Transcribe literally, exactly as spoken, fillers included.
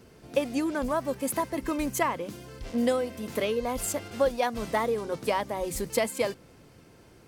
E di uno nuovo che sta per cominciare. Noi di Trailers vogliamo dare un'occhiata ai successi al